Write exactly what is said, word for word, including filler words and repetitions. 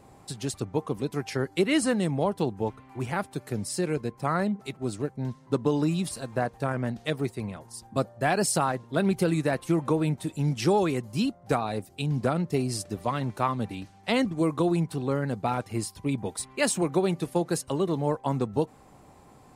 It's just a book of literature. It is an immortal book. We have to consider the time it was written, the beliefs at that time, and everything else. But that aside, let me tell you that you're going to enjoy a deep dive in Dante's Divine Comedy, and we're going to learn about his three books. Yes, we're going to focus a little more on the book